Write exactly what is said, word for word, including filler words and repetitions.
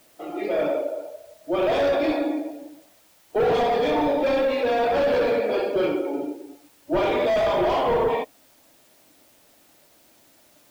ولكن أخبرك إلى أجل أجلته وإلى وقت